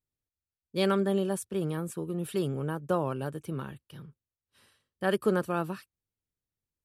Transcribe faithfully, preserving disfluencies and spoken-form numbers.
Genom den lilla springan såg hon hur flingorna dalade till marken. Det hade kunnat vara vackert.